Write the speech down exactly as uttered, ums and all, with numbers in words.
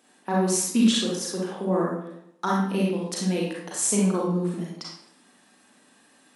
I was speechless with horror, unable to make a single movement.